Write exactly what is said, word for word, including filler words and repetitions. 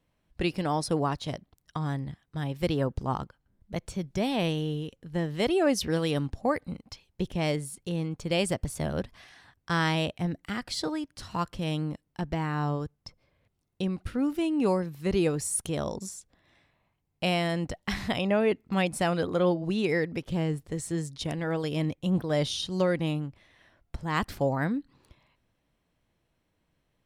But you can also watch it on my video blog. But today, the video is really important because in today's episode, I am actually talking about improving your video skills. And I know it might sound a little weird because this is generally an English learning platform.